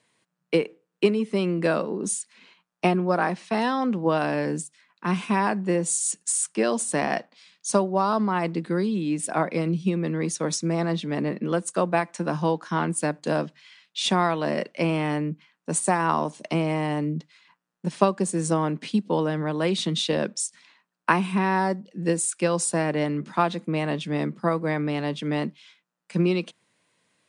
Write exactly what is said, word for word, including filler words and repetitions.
it, anything goes. And what I found was I had this skill set. So while my degrees are in human resource management, and let's go back to the whole concept of Charlotte and the South, and the focus is on people and relationships, I had this skill set in project management, program management, communication,